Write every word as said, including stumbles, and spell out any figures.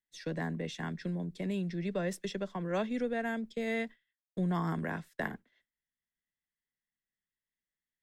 شدن بشم، چون ممکنه اینجوری باعث بشه بخوام راهی رو برم که اونا هم رفتن.